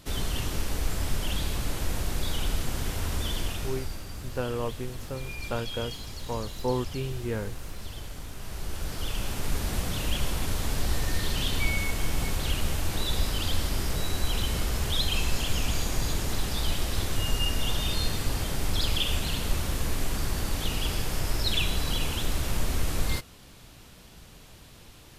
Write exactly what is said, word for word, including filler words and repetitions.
with the Robinson Circus for fourteen years.